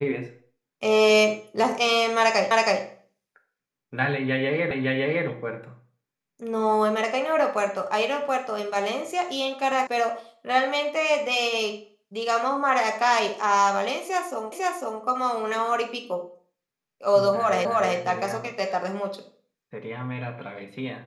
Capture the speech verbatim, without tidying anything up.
vives? Eh, las, en Maracay, Maracay. Dale, ya llegué, ya llegué al aeropuerto. No, en Maracay no hay aeropuerto. Hay aeropuerto en Valencia y en Caracas, pero realmente de, digamos, Maracay a Valencia son, son como una hora y pico, o dos horas, Dale, dos horas, dale, en tal caso que sería, te tardes mucho. sería mera travesía.